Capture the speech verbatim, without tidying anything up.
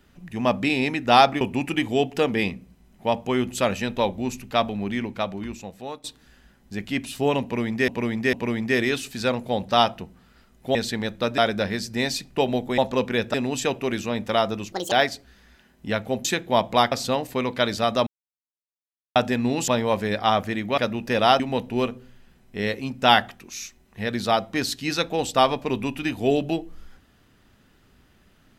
de uma B M W, produto de roubo também, com apoio do Sargento Augusto, Cabo Murilo, Cabo Wilson Fontes. As equipes foram para o endereço, para o endereço, para o endereço, fizeram contato com o conhecimento da área da residência, tomou com a proprietária denúncia, autorizou a entrada dos policiais e a compulsão com a placação foi localizada a denúncia, acompanhou a averiguar adulterado e o motor é, intactos. Realizado pesquisa, constava produto de roubo